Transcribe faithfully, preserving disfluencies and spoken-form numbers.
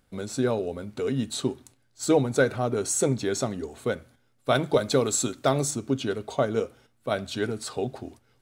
我们是要我们得益处，使我们在他的圣洁上有份。凡管教的事，当时不觉得快乐，反觉得愁苦；